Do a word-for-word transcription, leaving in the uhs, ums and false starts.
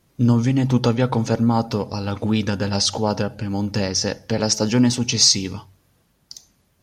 Non viene tuttavia confermato alla guida della squadra piemontese per la stagione successiva.